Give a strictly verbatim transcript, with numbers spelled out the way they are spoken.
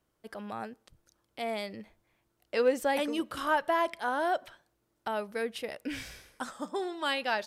like a month, and it was like. And you caught back up? A road trip. Oh my gosh.